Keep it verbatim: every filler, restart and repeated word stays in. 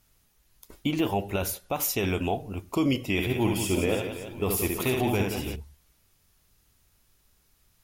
Il remplace partiellement le Comité révolutionnaire dans ses prérogatives.